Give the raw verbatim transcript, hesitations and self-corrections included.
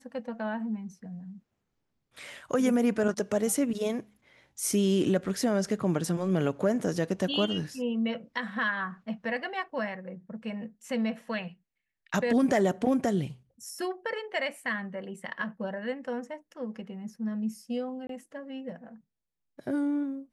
que tú acabas de mencionar. Oye, Mary, pero ¿te parece bien si la próxima vez que conversemos me lo cuentas, ya que te Y, acuerdes? y me, ajá, espera que me acuerde, porque se me fue. Pero Apúntale, apúntale. súper interesante, Lisa. Acuérdate entonces tú que tienes una misión en esta vida. Ah.